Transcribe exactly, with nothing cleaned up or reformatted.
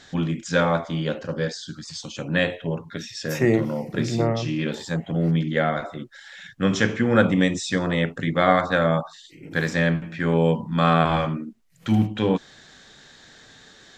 bullizzati attraverso questi social network, si Sì, sentono presi in no. giro, si sentono umiliati. Non c'è più una dimensione privata, per esempio, ma tutto